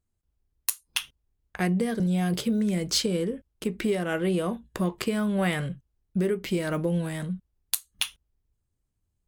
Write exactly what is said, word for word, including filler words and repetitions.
adek nyaka ki mia acel ki pyeraryo pok ki angwen bedo pyerabongwen.